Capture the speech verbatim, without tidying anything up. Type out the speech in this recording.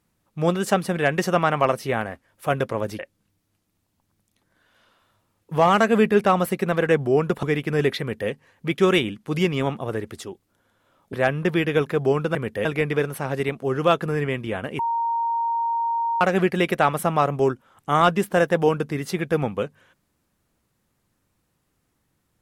മൂന്ന് ദശാംശം രണ്ട് ശതമാനം വളർച്ചയാണ് ഫണ്ട് പ്രവചിച്ചത്. വാടക വീട്ടിൽ താമസിക്കുന്നവരുടെ ബോണ്ട് ഉപകരിക്കുന്നത് ലക്ഷ്യമിട്ട് വിക്ടോറിയയിൽ പുതിയ നിയമം അവതരിപ്പിച്ചു. രണ്ട് വീടുകൾക്ക് ബോണ്ട് നിർമ്മിട്ട് നൽകേണ്ടി വരുന്ന സാഹചര്യം ഒഴിവാക്കുന്നതിന് വേണ്ടിയാണ് ഇത്. വാടക വീട്ടിലേക്ക് താമസം മാറുമ്പോൾ ആദ്യ സ്ഥലത്തെ ബോണ്ട് തിരിച്ചു കിട്ടും മുമ്പ്